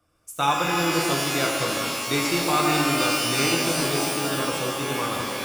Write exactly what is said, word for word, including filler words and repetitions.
സ്ഥാപനങ്ങളുടെ സൗകര്യാർത്ഥം ദേശീയപാതയിൽ നിന്ന് നേരിട്ട് പ്രവേശിക്കുന്നതിനുള്ള സൗകര്യമാണ്